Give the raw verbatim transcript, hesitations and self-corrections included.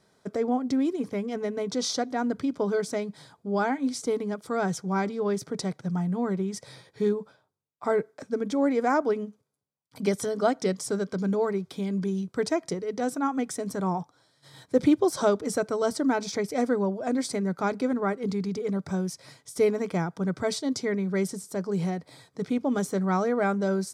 but they won't do anything. And then they just shut down the people who are saying, why aren't you standing up for us? Why do you always protect the minorities who are the majority of Abilene gets neglected so that the minority can be protected? It does not make sense at all. The people's hope is that the lesser magistrates everywhere will understand their God-given right and duty to interpose, stand in the gap. When oppression and tyranny raises its ugly head, the people must then rally around those